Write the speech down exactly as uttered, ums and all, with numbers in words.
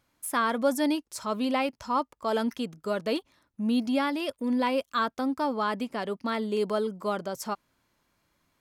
सार्वजनिक छविलाई थप कलङ्कित गर्दै मिडियाले उनलाई आतङ्कवादीका रूपमा लेबल गर्दछ।